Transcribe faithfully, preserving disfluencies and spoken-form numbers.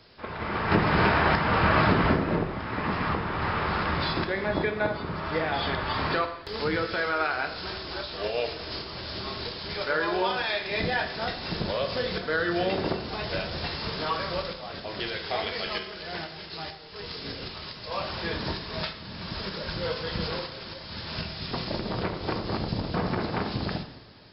You think that's good enough? Yeah. Joe, what are you gonna say about that? Warm. Very warm? What? Is it very warm? Yeah. I'll give it a comment if I do.